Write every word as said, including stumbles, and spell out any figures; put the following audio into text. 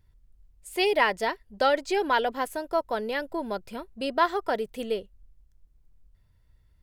ସେ ରାଜା ଦର୍ଯ୍ୟ ମାଲଭାସଙ୍କ କନ୍ୟାଙ୍କୁ ମଧ୍ୟ ବିବାହ କରିଥିଲେ ।